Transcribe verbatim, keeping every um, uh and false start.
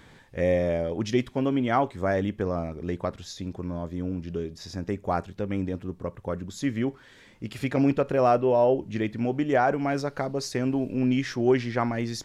É, o direito condominial, que vai ali pela Lei quatro mil quinhentos e noventa e um de sessenta e quatro e também dentro do próprio Código Civil, e que fica muito atrelado ao direito imobiliário, mas acaba sendo um nicho hoje já mais